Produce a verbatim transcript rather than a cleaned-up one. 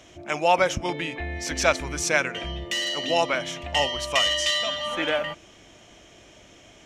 And Wabash will be successful this Saturday. And Wabash always fights. See that?